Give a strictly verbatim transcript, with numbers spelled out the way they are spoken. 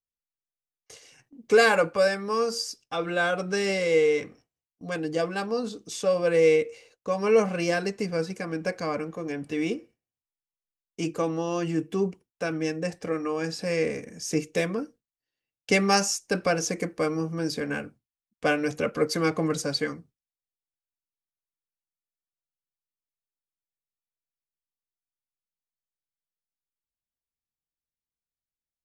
Claro, podemos hablar de, bueno, ya hablamos sobre cómo los realities básicamente acabaron con M T V y cómo YouTube también destronó ese sistema. ¿Qué más te parece que podemos mencionar para nuestra próxima conversación?